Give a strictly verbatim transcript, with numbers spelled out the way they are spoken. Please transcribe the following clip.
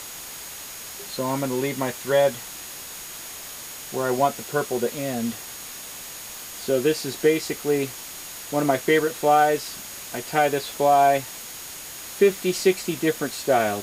So I'm going to leave my thread where I want the purple to end. So this is basically one of my favorite flies. I tie this fly fifty, sixty different styles.